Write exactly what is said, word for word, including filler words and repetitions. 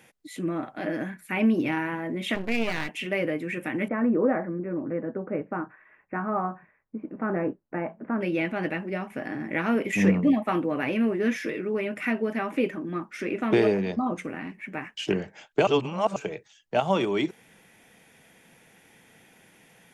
什么呃海米啊、那扇贝啊之类的，就是反正家里有点什么这种类的都可以放，然后放点白放点盐，放点白胡椒粉，然后水不嗯，能放多吧，因为我觉得水如果因为开锅它要沸腾嘛，水一放多了它会对对对，冒出来，是吧？是不要有那么多水。然后有一个